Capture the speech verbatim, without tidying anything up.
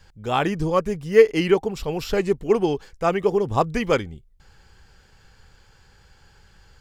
গাড়ি ধোয়াতে গিয়ে এইরকম সমস্যায় যে পড়বো তা আমি কখনো ভাবতেই পারিনি!